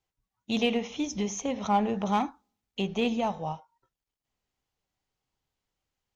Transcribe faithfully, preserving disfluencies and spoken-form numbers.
Il est le fils de Séverin Lebrun et d'Élia Roy.